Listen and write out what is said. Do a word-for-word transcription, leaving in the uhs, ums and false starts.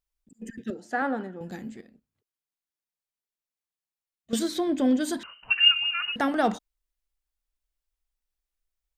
就走散了那种感觉。不是送终，就是当不了朋